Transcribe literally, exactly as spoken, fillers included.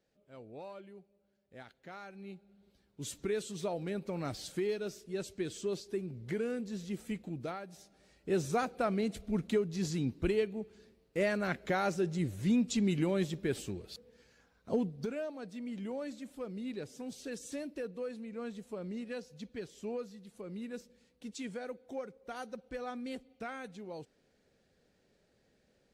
É o óleo, é a carne, os preços aumentam nas feiras e as pessoas têm grandes dificuldades, exatamente porque o desemprego é na casa de vinte milhões de pessoas. O drama de milhões de famílias, são sessenta e dois milhões de famílias, de pessoas e de famílias que tiveram cortada pela metade o auxílio.